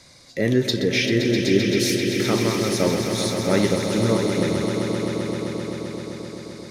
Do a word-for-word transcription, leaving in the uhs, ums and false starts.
ähnelte der Schädel dem des Camarasaurus, war jedoch dünner und länger.